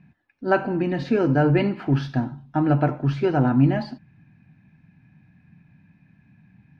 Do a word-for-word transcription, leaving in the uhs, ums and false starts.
La combinació del vent fusta amb la percussió de làmines